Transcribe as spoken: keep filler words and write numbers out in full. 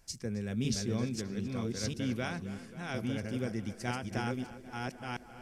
nella missione dell'unità operativa, operativa dedicata a